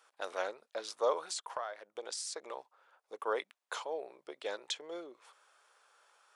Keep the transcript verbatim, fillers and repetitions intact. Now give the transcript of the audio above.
and then, as though his cry had been a signal, the great cone began to move.